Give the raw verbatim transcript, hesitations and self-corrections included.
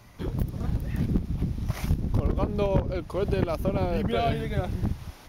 Colgando el cohete en la zona de...